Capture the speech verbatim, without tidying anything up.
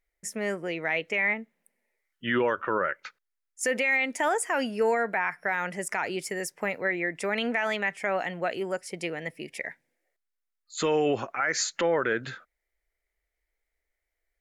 smoothly, right, Darren? You are correct. So, Darren, tell us how your background has got you to this point where you're joining Valley Metro and what you look to do in the future. So, I started